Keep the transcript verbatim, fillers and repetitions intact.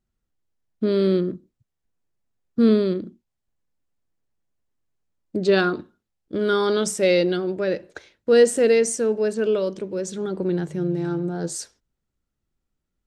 Mm, mm, ya. No, no sé, no puede. Puede ser eso, puede ser lo otro, puede ser una combinación de ambas.